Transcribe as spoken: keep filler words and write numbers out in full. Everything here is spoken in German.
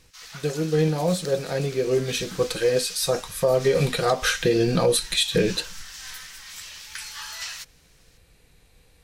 Darüber hinaus werden einige römische Porträts, Sarkophage und Grabstelen ausgestellt.